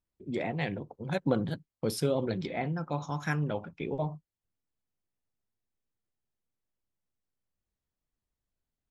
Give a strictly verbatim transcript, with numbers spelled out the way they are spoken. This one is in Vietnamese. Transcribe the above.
Dự án này nó cũng hết mình hết. Hồi xưa ông làm dự án nó có khó khăn đâu các kiểu không?